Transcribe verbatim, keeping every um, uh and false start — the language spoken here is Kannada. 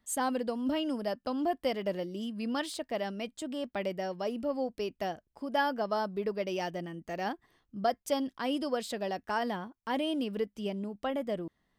ಸಾವಿರದ ಒಂಬೈನೂರ ತೊಂಬತ್ತೆರಡರಲ್ಲಿ ವಿಮರ್ಶಕರ ಮೆಚ್ಚುಗೆ ಪಡೆದ ವೈಭವೋಪೇತ ಖುದಾ ಗವಾಹ್ ಬಿಡುಗಡೆಯಾದ ನಂತರ, ಬಚ್ಚನ್ ಐದು ವರ್ಷಗಳ ಕಾಲ ಅರೆ-ನಿವೃತ್ತಿಯನ್ನು ಪಡೆದರು.